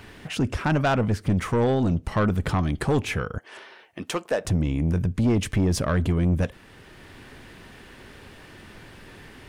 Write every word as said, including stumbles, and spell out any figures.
actually kind of out of his control and part of the common culture, and took that to mean that the B H P is arguing that